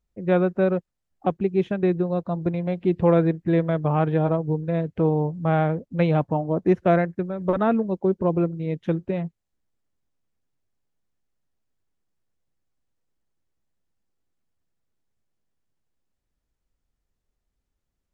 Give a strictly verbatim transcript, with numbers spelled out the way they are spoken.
ज़्यादातर अप्लीकेशन दे दूंगा कंपनी में कि थोड़ा दिन के लिए मैं बाहर जा रहा हूँ घूमने, तो मैं नहीं आ पाऊंगा, तो इस कारण से मैं बना लूंगा, कोई प्रॉब्लम नहीं है, चलते हैं।